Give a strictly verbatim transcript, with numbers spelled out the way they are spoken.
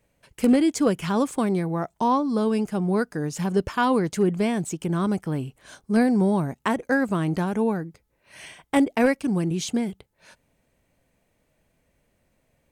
Committed to a California where all low-income workers have the power to advance economically. Learn more at irvine dot org. And Eric and Wendy Schmidt,